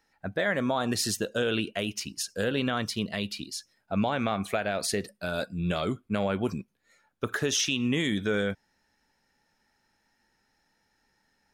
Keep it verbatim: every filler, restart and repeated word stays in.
And bearing in mind, this is the early eighties, early nineteen eighties. And my mum flat out said, uh, no, no, I wouldn't. Because she knew the